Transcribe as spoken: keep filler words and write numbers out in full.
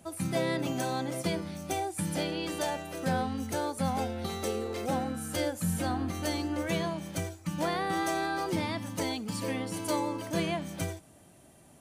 Standing on his feet, his days up from cause all he wants is something real. When everything is crystal clear.